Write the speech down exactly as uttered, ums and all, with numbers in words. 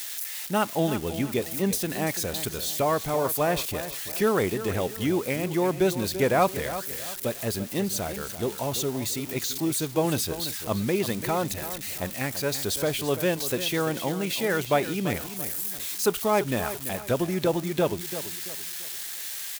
Not only will you get instant access to the Star Power Flash Kit, curated to help you and your business get out there, but as an insider, you'll also receive exclusive bonuses, amazing content, and access to special events that Sharon only shares by email. Subscribe now at w w w